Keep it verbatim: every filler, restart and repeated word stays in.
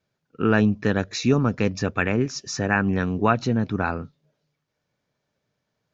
La interacció amb aquests aparells serà amb llenguatge natural.